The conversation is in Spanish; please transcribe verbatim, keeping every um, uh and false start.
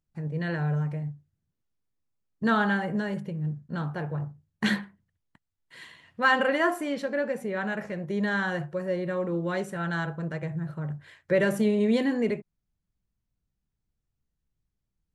Argentina, la verdad que... No, no, no distinguen, no, tal cual. Va, en realidad sí, yo creo que si van a Argentina después de ir a Uruguay se van a dar cuenta que es mejor. Pero si vienen directamente...